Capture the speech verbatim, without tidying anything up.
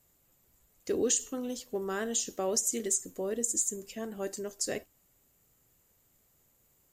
Der ursprünglich romanische Baustil des Gebäudes ist im Kern heute noch zu erkennen.